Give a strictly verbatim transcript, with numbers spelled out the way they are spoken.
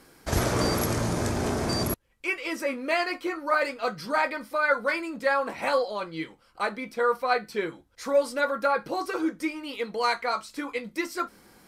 It is a mannequin riding a dragonfire raining down hell on you. I'd be terrified too. Trolls Never Die pulls a Houdini in Black Ops two and disappears.